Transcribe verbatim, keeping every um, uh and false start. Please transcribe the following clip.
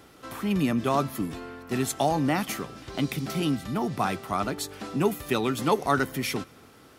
Premium dog food that is all natural and contains no byproducts, no fillers, no artificial